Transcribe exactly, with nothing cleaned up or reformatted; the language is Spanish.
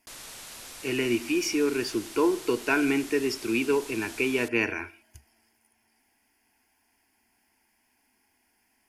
El edificio resultó totalmente destruido en aquella guerra.